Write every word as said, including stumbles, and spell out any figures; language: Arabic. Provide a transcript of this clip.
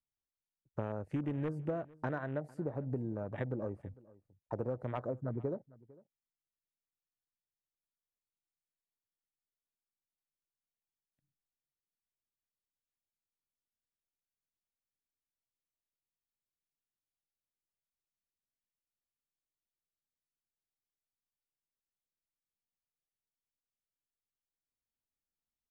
ففي بالنسبه انا عن نفسي بحب ال... بحب الايفون. حضرتك كان معاك ايفون قبل كده؟